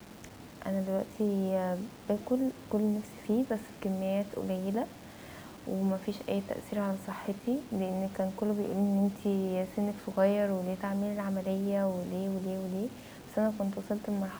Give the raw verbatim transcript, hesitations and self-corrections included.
انا دلوقتي باكل كل نفسي فيه بس بكميات قليله ومفيش اي تأثير على صحتي، لان كان كله بيقول ان انتي سنك صغير وليه تعملي العمليه وليه وليه وليه بس انا كنت وصلت لمرحله